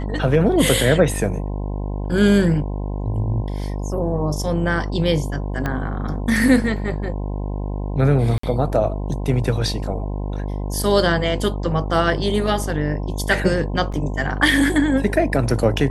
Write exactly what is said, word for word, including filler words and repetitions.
食べ物とかやばいっすよね。うん。そう、そんなイメージだったな。まあでもなんかまた行ってみてほしいかも。そうだね。ちょっとまたユニバーサル行きたくなってみたら。世界観とかは結